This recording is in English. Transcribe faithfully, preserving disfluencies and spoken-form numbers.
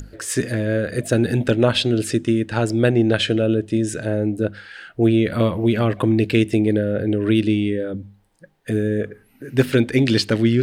Uh, it's an international city. It has many nationalities, and uh, we uh, we are communicating in a in a really uh, uh, different English that we use.